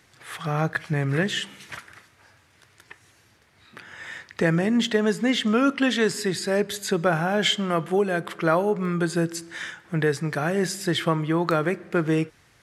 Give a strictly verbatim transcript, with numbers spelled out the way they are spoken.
fragt nämlich: Der Mensch, dem es nicht möglich ist, sich selbst zu beherrschen, obwohl er Glauben besitzt und dessen Geist sich vom Yoga wegbewegt,